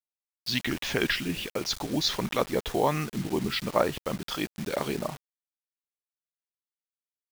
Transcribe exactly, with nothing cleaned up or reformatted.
Sie gilt fälschlich als Gruß von Gladiatoren im Römischen Reich beim Betreten der Arena.